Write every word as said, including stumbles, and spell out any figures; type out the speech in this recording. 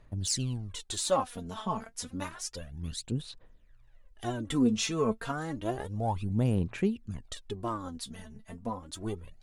and seemed to soften the hearts of master and mistress, and to ensure kinder and more humane treatment to bondsmen and bondswomen.